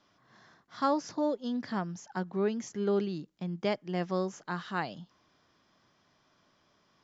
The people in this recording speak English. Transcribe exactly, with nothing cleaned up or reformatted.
household incomes are growing slowly and debt levels are high